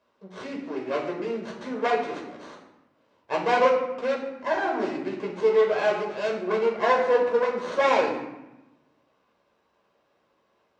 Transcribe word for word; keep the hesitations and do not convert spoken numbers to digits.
chiefly of the means to righteousness, and that it can only be considered as an end when it also coincides